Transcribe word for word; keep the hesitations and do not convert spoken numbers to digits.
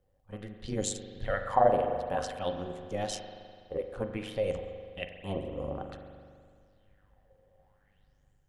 but it appears pericardium is best Feldman could guess, and it could be fatal at any moment.